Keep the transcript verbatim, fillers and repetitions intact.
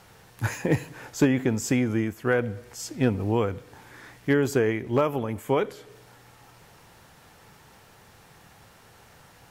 so you can see the threads in the wood. Here's a leveling foot.